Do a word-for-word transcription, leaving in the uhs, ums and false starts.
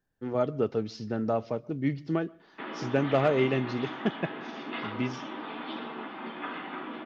Vardı da tabii sizden daha farklı. Büyük ihtimal sizden daha eğlenceli. Biz